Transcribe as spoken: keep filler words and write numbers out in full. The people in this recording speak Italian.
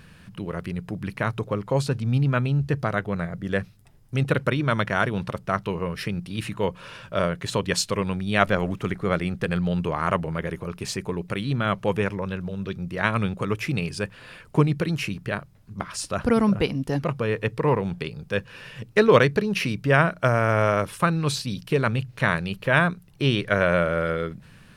Ora viene pubblicato qualcosa di minimamente paragonabile. Mentre prima magari un trattato scientifico, eh, che so, di astronomia aveva avuto l'equivalente nel mondo arabo, magari qualche secolo prima, può averlo nel mondo indiano, in quello cinese, con i Principia basta. Prorompente. Eh, proprio è, è prorompente. E allora i Principia eh, fanno sì che la meccanica e... Eh,